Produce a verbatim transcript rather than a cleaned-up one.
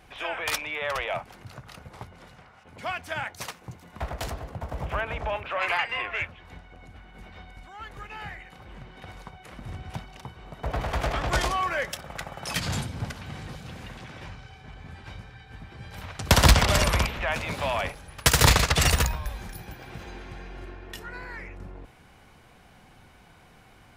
Absorb it in the area. Contact! Friendly bomb drone active. Throwing grenade! I'm reloading! U A V standing by.